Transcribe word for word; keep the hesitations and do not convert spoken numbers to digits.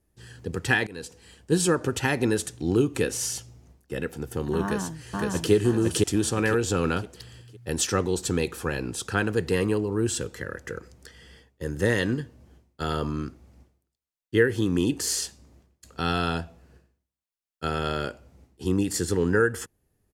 The protagonist. This is our protagonist, Lucas. Get it from the film Lucas. Ah, ah. A kid who moved to Tucson, Arizona, and struggles to make friends. Kind of a Daniel LaRusso character. And then, um, here he meets, uh, uh, he meets his little nerd